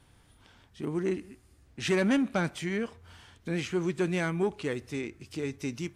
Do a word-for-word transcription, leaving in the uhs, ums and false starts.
Si vous voulez, j'ai la même peinture. Je vais vous donner un mot qui a été, qui a été dit